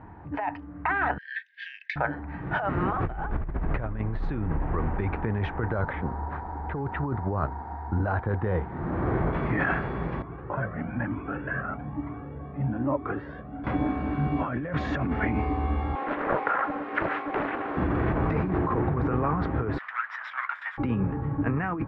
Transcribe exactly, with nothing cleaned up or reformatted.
that Anne, her mother... Coming soon from Big Finish Productions, Torchwood one, Latter Day. Yeah, I remember now. In the lockers, I left something. Dave Cook was the last person to access Locker fifteen, and now he...